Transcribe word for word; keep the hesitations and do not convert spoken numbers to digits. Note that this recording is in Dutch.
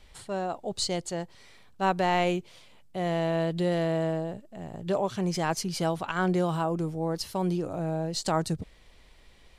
uh, opzetten, waarbij uh, de, uh, de organisatie zelf aandeelhouder wordt van die uh, start-up.